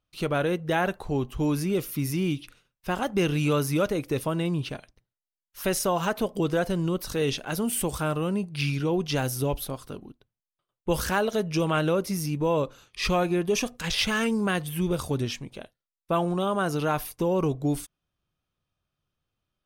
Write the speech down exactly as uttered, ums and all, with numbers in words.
که برای درک و توضیح فیزیک فقط به ریاضیات اکتفا نمی کرد. فصاحت و قدرت نطقش از اون سخنرانی گیرا و جذاب ساخته بود. با خلق جملاتی زیبا شاگرداشو قشنگ مجذوب خودش میکرد و اونا هم از رفتار و گفت